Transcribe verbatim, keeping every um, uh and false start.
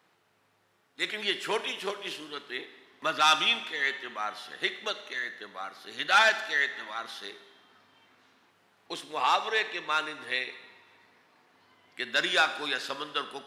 लेकिन ये छोटी छोटी सूरतें मज़ामीन के एतबार से, हिकमत के एतबार से, हिदायत के एतबार से उस मुहावरे के मानिंद है कि दरिया को या समंदर को